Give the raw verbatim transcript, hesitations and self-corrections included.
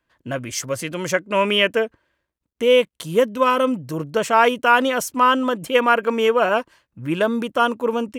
न विश्वसितुं शक्नोमि यत् ते कियद्वारं दुर्दशायितानि अस्मान् मध्येमार्गम् एव विलम्बितान् कुर्वन्ति।